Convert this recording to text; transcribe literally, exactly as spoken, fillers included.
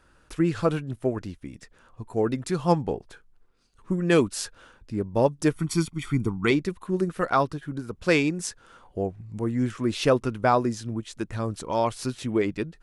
three hundred forty feet, according to Humboldt, who notes the above differences between the rate of cooling for altitude of the plains, or more usually sheltered valleys in which the towns are situated,